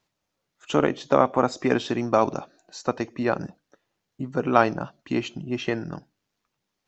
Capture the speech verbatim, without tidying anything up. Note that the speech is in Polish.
Wczoraj czytała po raz pierwszy Rimbauda „Statek pijany” i Verlaina „Pieśń jesienną”.